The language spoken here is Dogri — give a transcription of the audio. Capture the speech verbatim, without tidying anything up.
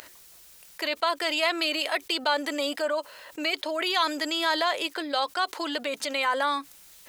कृपा करियै मेरी हट्टी बंद नेईं करो। में थोह्ड़ी आमदनी आह्ला इक लौह्का फुल्ल बेचने आह्ला आं।